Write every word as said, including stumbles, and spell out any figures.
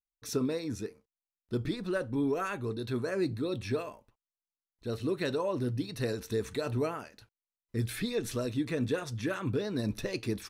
Looks amazing. The people at Burago did a very good job. Just look at all the details they've got right. It feels like you can just jump in and take it